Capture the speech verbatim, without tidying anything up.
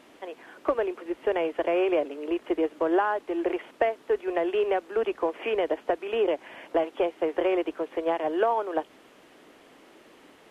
come l'imposizione a Israele e alle milizie di Hezbollah del rispetto di una linea blu di confine da stabilire, la richiesta a Israele di consegnare all'ONU la